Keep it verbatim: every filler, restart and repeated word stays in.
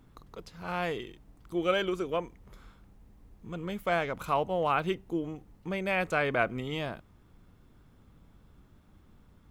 ก็ใช่กูก็เลยรู้สึกว่ามันไม่แฟร์กับเขาปะวะที่กูไม่แน่ใจแบบนี้อ่ะ